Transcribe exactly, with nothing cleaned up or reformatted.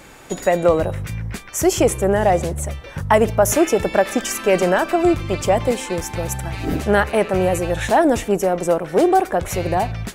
пять долларов. Существенная разница. А ведь по сути это практически одинаковые печатающие устройства. На этом я завершаю наш видеообзор. Выбор, как всегда,